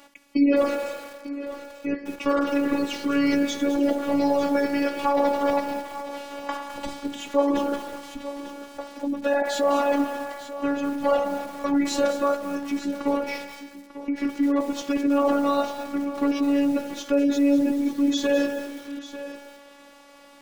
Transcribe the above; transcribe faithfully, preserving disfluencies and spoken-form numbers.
If the target is free and still won't come along, maybe a power problem. Exposure. On the backside, there's a button, a reset button that you can push. You can feel if it's sticking out or not. You can push it in, if it stays in, then you reset it.